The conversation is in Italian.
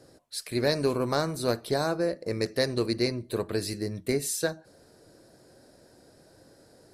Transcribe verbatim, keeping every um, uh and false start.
Scrivendo un romanzo a chiave e mettendovi dentro presidentessa?